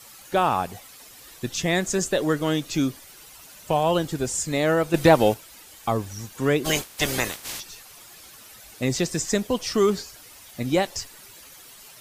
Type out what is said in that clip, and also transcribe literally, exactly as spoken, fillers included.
God, the chances that we're going to fall into the snare of the devil are greatly diminished. And it's just a simple truth, and yet